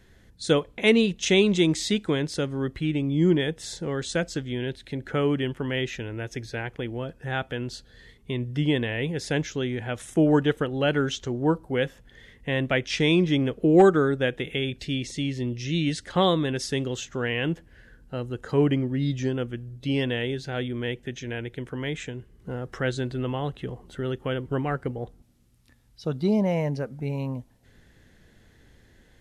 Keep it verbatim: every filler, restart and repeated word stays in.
So any changing sequence of repeating units or sets of units can code information, and that's exactly what happens in D N A. Essentially, you have four different letters to work with, and by changing the order that the A, T, C's, and G's come in a single strand of the coding region of a D N A is how you make the genetic information uh, present in the molecule. It's really quite remarkable. So D N A ends up being